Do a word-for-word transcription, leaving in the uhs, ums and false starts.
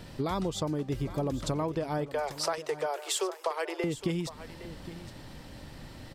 लामो समयदेखि कलम चलाउँदै आएका साहित्यकार किशोर पहाडीले केही